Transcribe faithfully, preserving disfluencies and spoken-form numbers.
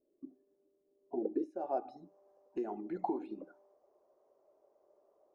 en Bessarabie et en Bucovine.